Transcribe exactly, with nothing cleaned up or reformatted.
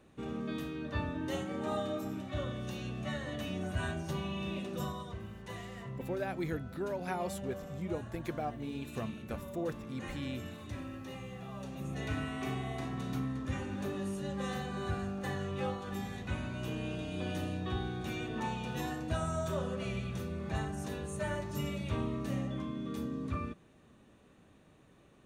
Before that, we heard Girl House with You Don't Think About Me from the fourth E P.